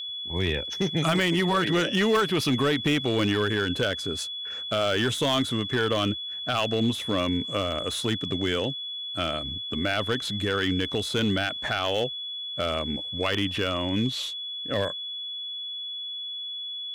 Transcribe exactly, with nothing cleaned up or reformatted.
Oh yeah. I mean, you worked with you worked with some great people when you were here in Texas. Uh, your songs have appeared on albums from uh, Asleep at the Wheel, um, the Mavericks, Gary Nicholson, Matt Powell, um, Whitey Jones, or